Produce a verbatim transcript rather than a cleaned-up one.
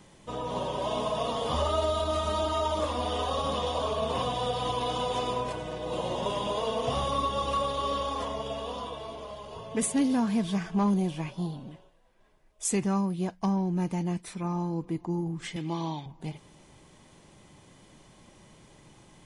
بسم الله الرحمن الرحیم. صدای آمدنت را به گوش ما بر